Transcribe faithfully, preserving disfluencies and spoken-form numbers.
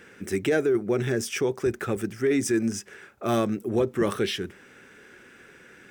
Together, one has chocolate-covered raisins. Um, what bracha should?